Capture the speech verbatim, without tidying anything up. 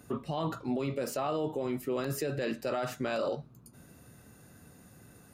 punk muy pesado con influencias del thrash metal.